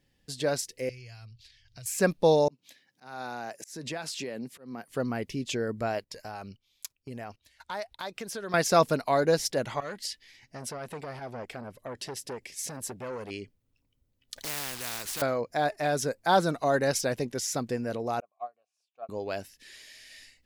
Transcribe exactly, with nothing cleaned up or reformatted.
It's just a um, a simple uh, suggestion from my from my teacher, but um, you know, I, I consider myself an artist at heart, and so I think I have a kind of artistic sensibility. And uh, so, a, as a, as an artist, I think this is something that a lot of artists struggle with.